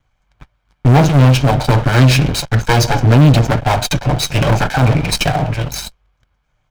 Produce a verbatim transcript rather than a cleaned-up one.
Multinational corporations are faced with many different obstacles in overcoming these challenges.